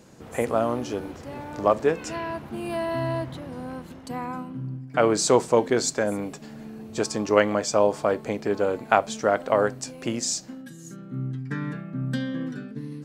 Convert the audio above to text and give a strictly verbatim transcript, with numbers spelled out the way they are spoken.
Paint Lounge and loved it. I was so focused and just enjoying myself. I painted an abstract art piece.